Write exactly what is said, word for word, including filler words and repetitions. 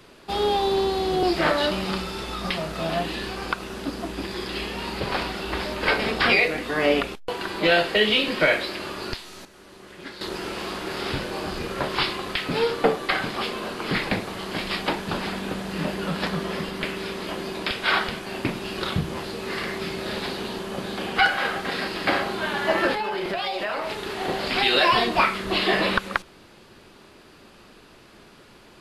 Oh my gosh. Cute. Great. Yeah, finish eating first.